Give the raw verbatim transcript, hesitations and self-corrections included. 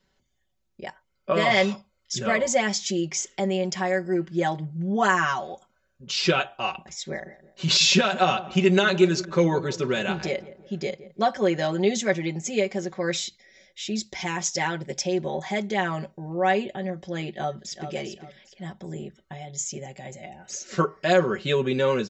Yeah. Oh, then spread no. his ass cheeks, and the entire group yelled, "Wow!" Shut up. I swear. He shut up. He did not give his coworkers the red eye. He did. He did. Luckily, though, the news director didn't see it because, of course, she's passed down to the table, head down, right on her plate of spaghetti. I cannot believe I had to see that guy's ass. Forever, he will be known as